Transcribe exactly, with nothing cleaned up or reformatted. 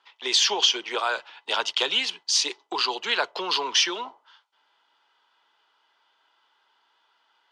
Les sources du ra des radicalismes, c'est aujourd'hui la conjonction